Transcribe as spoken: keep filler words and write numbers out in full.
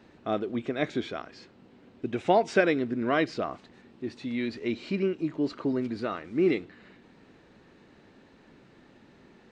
uh, that we can exercise. The default setting in Wrightsoft is to use a heating equals cooling design, meaning